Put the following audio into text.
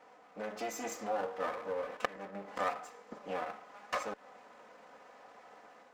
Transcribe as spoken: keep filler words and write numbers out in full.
No, J C is more about the academic part. Yeah. So